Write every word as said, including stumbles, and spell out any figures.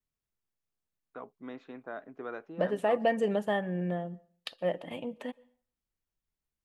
طب ماشي، انت انت بدأتيها بس امتى ساعات اصلا؟ بنزل مثلا. بدأتها امتى؟